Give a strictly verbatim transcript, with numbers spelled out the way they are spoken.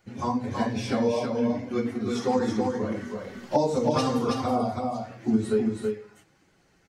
punk and had to show up and be good for the story. Also, Tom Burkott, who was the